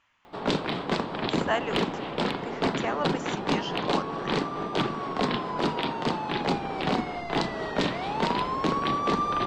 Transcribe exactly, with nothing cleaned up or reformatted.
салют ты хотела бы себе животное?